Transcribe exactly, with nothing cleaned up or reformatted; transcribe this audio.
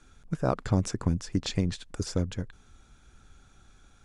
Without consequence, he changed the subject.